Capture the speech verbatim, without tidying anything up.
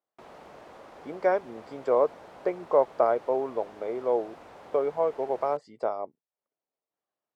點解唔見咗汀角大埔龍尾路對開嗰個巴士站